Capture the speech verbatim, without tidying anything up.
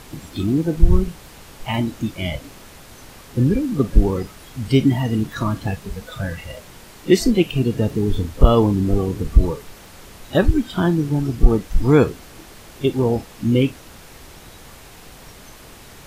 the beginning of the board and at the end. The middle of the board didn't have any contact with the cutter head. This indicated that there was a bow in the middle of the board. Every time we run the board through, it will make